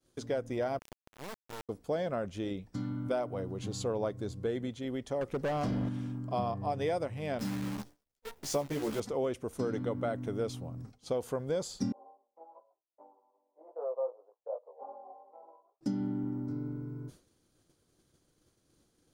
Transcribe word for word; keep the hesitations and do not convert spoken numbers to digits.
He's got the option of playing our G that way, which is sort of like this baby G we talked about. Uh, on the other hand, some people just always prefer to go back to this one. So from this, either of those is acceptable.